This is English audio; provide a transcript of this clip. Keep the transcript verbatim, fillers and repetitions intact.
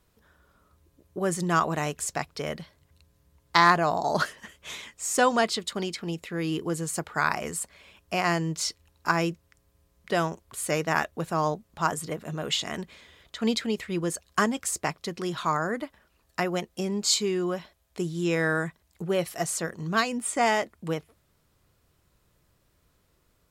was not what I expected at all. So much of twenty twenty-three was a surprise, and I don't say that with all positive emotion. twenty twenty-three was unexpectedly hard. I went into the year with a certain mindset, with